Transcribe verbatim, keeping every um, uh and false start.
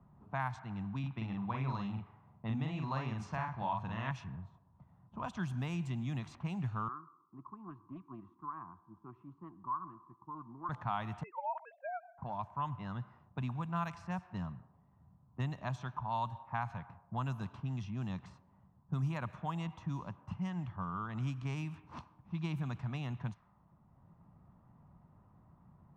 fasting and weeping and wailing, and many lay in sackcloth and ashes. So Esther's maids and eunuchs came to her, and the queen was deeply distressed, and so she sent garments to clothe Mordecai to take all the sackcloth from him, but he would not accept them. Then Esther called Hathach, one of the king's eunuchs, whom he had appointed to attend her, and he gave, he gave him a command concerning